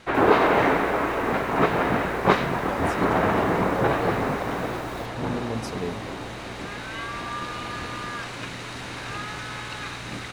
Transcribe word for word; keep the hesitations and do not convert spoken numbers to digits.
Zu nehmen.